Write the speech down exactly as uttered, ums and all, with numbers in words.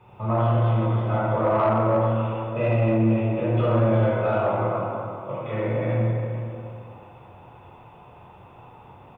Al máximo si nos están colaborando en el intento de dar la vuelta, porque